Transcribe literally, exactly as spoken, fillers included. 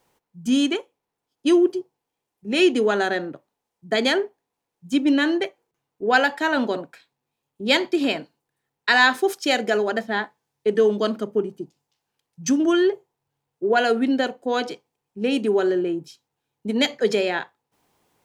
diide ƴiwdi leydi wala rendo dañal jibinande wala kala gonka yanti hen ala fof ceergal waɗata e dow gonka politique jumbulle wala windar kooje leydi wala leydi ndi neɗɗo jeeya